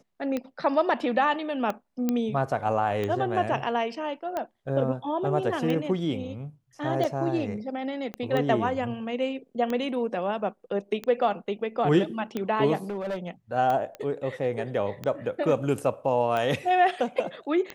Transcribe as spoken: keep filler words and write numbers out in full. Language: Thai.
มันมีคำว่ามาทิลดานี่มันมามีมาจากอะไรเออใช่ไหมมันมาจากอะไรใช่ก็แบบเออเปิดดูอ๋อมันมันมีหนังใน มาจากชื่อผู้หญิง Netflix อ่าใช่เด็กใช่ผู้หญิงใช่ไหมใน เด็ Netflix อะไรกผู้หญิงแต่ว่ายังไม่ได้ยังไม่ได้ดูแต่ว่าแบบเออติ๊กไว้ก่อนติ๊กไว้ก่อนอุ๊ยเรื่องมาทิลดาอุ๊ยอยากดูอะไรเงี้ยได้อุ๊ยโอเคงั้นเดี๋ยวแบบเดี๋ยวเกือบหลุดสปอย ใช่ไหม อุ้ย